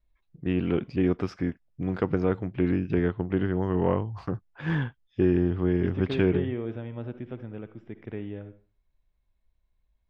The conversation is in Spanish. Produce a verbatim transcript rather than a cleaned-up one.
Y, lo- y hay otras que nunca pensaba cumplir y llegué a cumplir y fue como, wow. Eh, ¿Y fue, usted fue cree que le chévere. dio esa misma satisfacción de la que usted creía?